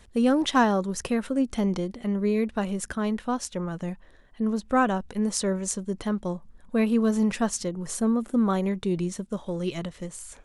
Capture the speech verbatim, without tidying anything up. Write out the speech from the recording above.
The young child was carefully tended and reared by his kind foster mother, and was brought up in the service of the temple, where he was entrusted with some of the minor duties of the holy edifice.